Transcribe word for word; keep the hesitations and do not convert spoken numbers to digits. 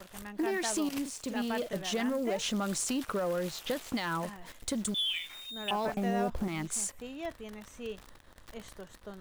There seems to be a general wish among seed growers just now to dwell all annual plants.